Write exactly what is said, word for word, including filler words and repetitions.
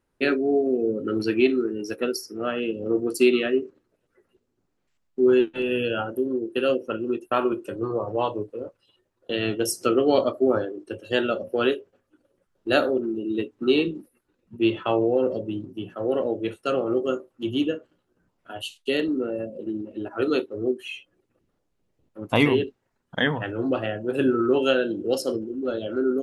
جابوا نموذجين من الذكاء الاصطناعي روبوتين يعني، وقعدوهم كده وخلوهم يتفاعلوا ويتكلموا مع بعض وكده. آه، بس التجربة وقفوها، يعني أنت تتخيل لو وقفوها ليه؟ لقوا إن الاتنين بيحوروا أو بي- بيحوروا أو بيخترعوا لغة جديدة عشان آه، اللي حواليهم ما يفهموش. أنت ايوه، متخيل؟ ايوه. يعني هم هيعملوا اللغة اللي وصلوا إن هم يعملوا